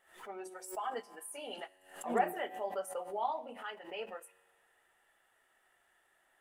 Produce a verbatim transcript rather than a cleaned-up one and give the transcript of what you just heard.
Crews responded to the scene. A resident told us the wall behind the neighbor's